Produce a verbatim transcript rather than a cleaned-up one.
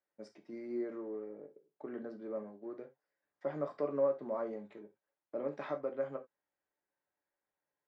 ناس كتير وكل الناس بتبقى موجودة، فإحنا اخترنا وقت معين كده. فلو أنت حابة إن إحنا